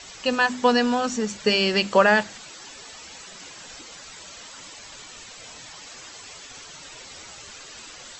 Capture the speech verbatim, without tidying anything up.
¿Qué más podemos este decorar?